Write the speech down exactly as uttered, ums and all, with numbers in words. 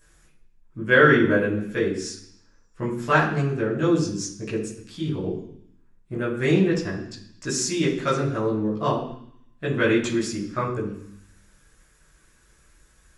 very red in the face from flattening their noses against the keyhole in a vain attempt to see if Cousin Helen were up and ready to receive company.